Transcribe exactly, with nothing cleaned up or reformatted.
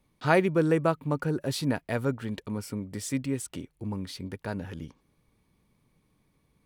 ꯍꯥꯏꯔꯤꯕ ꯂꯩꯕꯥꯛ ꯃꯈꯜ ꯑꯁꯤꯅ ꯑꯦꯚꯔꯒ꯭ꯔꯤꯟ ꯑꯃꯁꯨꯡ ꯗꯦꯁꯤꯗꯨꯋꯁꯀꯤ ꯎꯃꯪꯁꯤꯡꯗ ꯀꯥꯟꯅꯍꯜꯂꯤ꯫